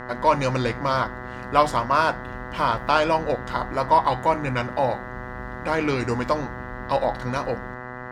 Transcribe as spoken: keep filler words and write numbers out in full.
แต่ก้อนเนื้อมันเล็กมากเราสามารถผ่าใต้ร่องอกครับแล้วก็เอาก้อนเนื้อนั้นออกได้เลยโดยไม่ต้องเอาออกทั้งหน้าอก